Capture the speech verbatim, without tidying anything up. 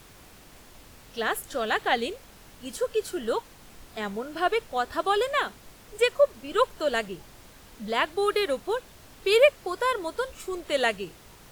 Class চলাকালীন কিছু কিছু লোক এমনভাবে কথা বলে না যে খুব বিরক্ত লাগে। ব্ল্যাকবোর্ডের ওপর পেরেক পোঁতার মতন শুনতে লাগে।